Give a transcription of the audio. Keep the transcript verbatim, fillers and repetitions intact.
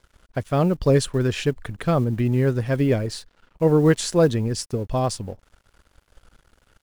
I found a place where the ship could come and be near the heavy ice, over which sledging is still possible.